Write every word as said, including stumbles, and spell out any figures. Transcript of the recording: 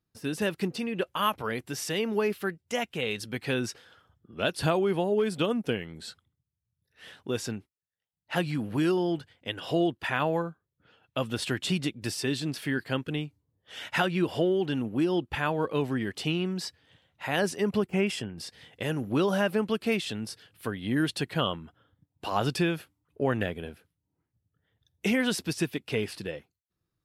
have continued to operate the same way for decades because that's how we've always done things. Listen, how you wield and hold power of the strategic decisions for your company, how you hold and wield power over your teams, has implications and will have implications for years to come, positive or negative. Here's a specific case today.